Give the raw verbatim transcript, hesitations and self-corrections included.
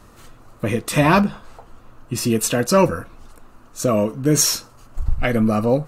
If I hit tab, you see it starts over. So this item level